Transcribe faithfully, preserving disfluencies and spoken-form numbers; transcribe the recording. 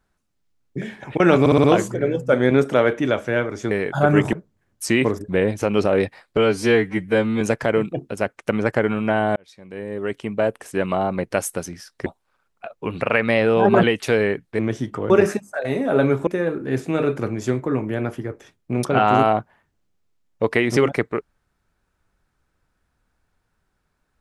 Bueno, nosotros tenemos también nuestra Betty la Fea versión de, de Ah, no. Breaking Bad, Sí, por si. ve, esa no sabía. Pero sí, aquí también sacaron, o sea, también sacaron una versión de Breaking Bad que se llama Metástasis, que un remedo Ah, ya. mal hecho de, En de- México, ¿eh? Por es esa, ¿eh? A lo mejor te- es una retransmisión colombiana, fíjate. Nunca le puse. ah, ok, sí, porque pro-